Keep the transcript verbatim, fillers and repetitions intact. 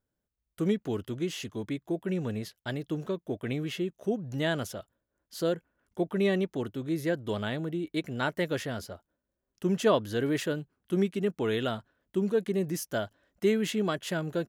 तुमी पोर्तुगीज शिकोवपी कोंकणी मनीस आनी तुमकां कोंकणीविशीं खूब ज्ञान आसा. सर, कोंकणी आनी पोर्तुगीज ह्या दोनांयमदीं एक नातें कशें आसा. तुमचें ऑब्जर्वेशन, तुमी कितें पळयलां, तुमकां कितें दिसता, तेविशीं मातशें आमकां